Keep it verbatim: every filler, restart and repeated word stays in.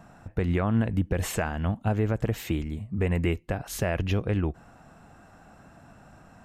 Pellion di Persano aveva tre figli: Benedetta, Sergio e Luca.